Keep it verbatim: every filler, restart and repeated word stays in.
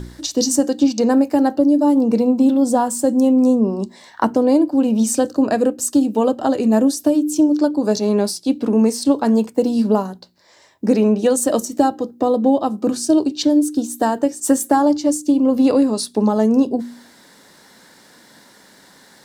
čtyři se totiž dynamika naplňování Green Dealu zásadně mění. A to nejen kvůli výsledkům evropských voleb, ale i narůstajícímu tlaku veřejnosti, průmyslu a některých vlád. Green Deal se ocitá pod palbou a v Bruselu i členských státech se stále častěji mluví o jeho zpomalení.